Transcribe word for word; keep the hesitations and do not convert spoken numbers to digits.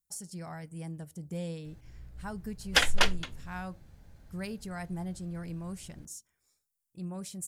you are at the end of the day, how good you sleep, how great you are at managing your emotions. Emotions